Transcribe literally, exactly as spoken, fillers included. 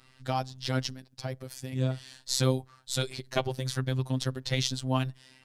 God's judgment type of thing. Yeah. So, so a couple things for biblical interpretations. One,